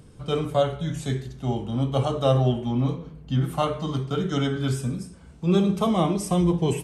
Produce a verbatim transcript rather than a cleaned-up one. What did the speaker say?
Kanatların farklı yükseklikte olduğunu, daha dar olduğunu gibi farklılıkları görebilirsiniz. Bunların tamamı Samba postu